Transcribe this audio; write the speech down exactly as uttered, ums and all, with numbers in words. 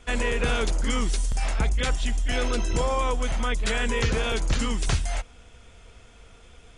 Canada Goose. I got you feeling bored with my Canada Goose.